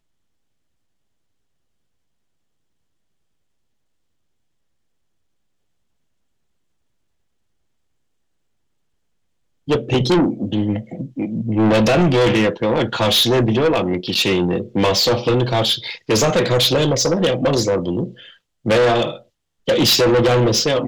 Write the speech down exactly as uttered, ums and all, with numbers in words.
Ya peki b- neden böyle yapıyorlar? Karşılayabiliyorlar mı ki şeyini? Masraflarını karşı... Ya zaten karşılayamasalar yapmazlar bunu. Veya ya işlerine gelmese